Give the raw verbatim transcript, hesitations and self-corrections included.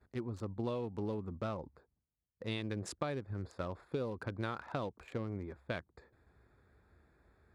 It was a blow below the belt, and in spite of himself, Phil could not help showing the effect.